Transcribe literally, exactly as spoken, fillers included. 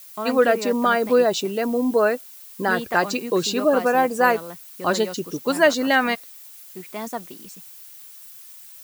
बॉलिवूडाची मायभूंय आशिल्ले मुंबय नाटकाची अशी भरभराट जायत अशें चिंतूंकच नाशिल्लें हांवें.